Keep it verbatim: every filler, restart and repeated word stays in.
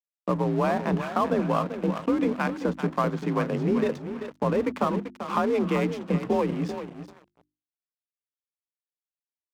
over where and how they work, including access to privacy when they need it, while they become highly engaged employees